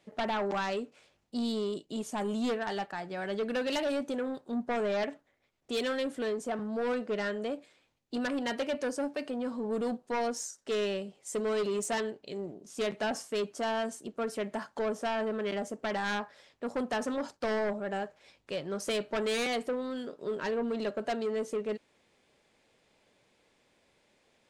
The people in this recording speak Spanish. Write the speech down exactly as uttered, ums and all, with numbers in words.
Paraguay y, y salir a la calle, ¿verdad? Yo creo que la calle tiene un, un poder, tiene una influencia muy grande. Imagínate que todos esos pequeños grupos que se movilizan en ciertas fechas y por ciertas cosas de manera separada, nos juntásemos todos, ¿verdad? Que no sé, poner, esto es un, un, algo muy loco también decir que